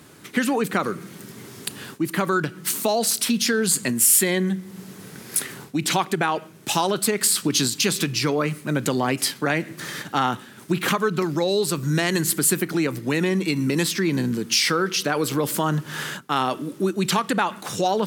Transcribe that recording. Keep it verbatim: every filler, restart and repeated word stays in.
Here's what we've covered. We've covered false teachers and sin. We talked about politics, which is just a joy and a delight, right? Uh, we covered the roles of men and specifically of women in ministry and in the church. That was real fun. Uh, we, we talked about qualifications.